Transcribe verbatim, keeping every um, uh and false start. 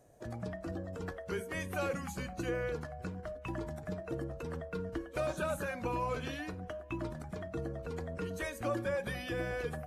Bez miejsca ruszyć cię, to czasem boli i ciężko wtedy jest.